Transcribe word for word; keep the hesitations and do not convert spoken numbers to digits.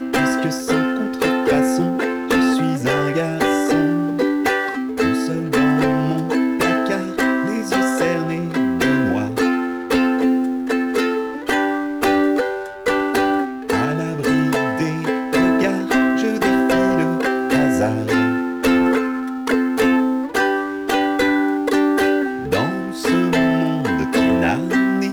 puisque sans contrefaçon, je suis un garçon. Tout seul dans mon placard, les yeux cernés de noir, à l'abri des regards, je défie le hasard. Dans ce monde qui n'a ni